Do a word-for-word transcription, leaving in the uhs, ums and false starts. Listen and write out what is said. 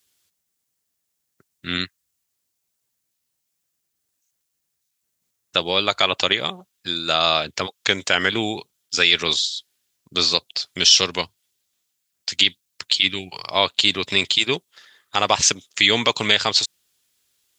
امم طب اقول لك على طريقه، لا انت ممكن تعمله زي الرز بالظبط، مش شوربه. تجيب كيلو، اه كيلو اتنين كيلو. انا بحسب في يوم باكل مية وخمسة وستين